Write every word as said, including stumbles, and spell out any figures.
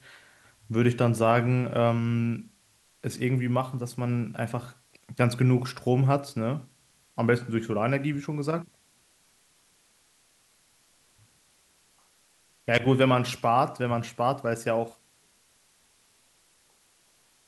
würde ich dann sagen, ähm, es irgendwie machen, dass man einfach ganz genug Strom hat, ne? Am besten durch Solarenergie, wie schon gesagt. Ja gut, wenn man spart, wenn man spart, weil es ja auch,